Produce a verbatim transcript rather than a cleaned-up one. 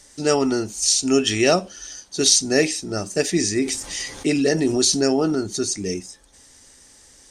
Imussnawen n tesnujya, tusnakt neɣ tafizikt i llan imussnawen n tutlayt.